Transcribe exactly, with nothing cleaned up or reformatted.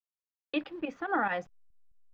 It can be summarized